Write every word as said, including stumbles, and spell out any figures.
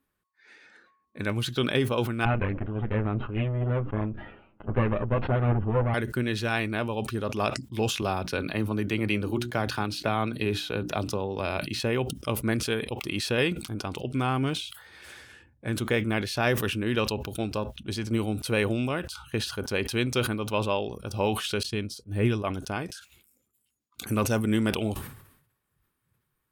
En daar moest ik dan even over nadenken. Toen was ik even aan het freewheelen van... Oké, okay, wat zijn nou de voorwaarden kunnen zijn hè, waarop je dat laat loslaat? En een van die dingen die in de routekaart gaan staan is het aantal uh, I C op, of mensen op de I C en het aantal opnames. En toen keek ik naar de cijfers nu, dat op rond dat, we zitten nu rond tweehonderd, gisteren tweehonderdtwintig en dat was al het hoogste sinds een hele lange tijd. En dat hebben we nu met ongeveer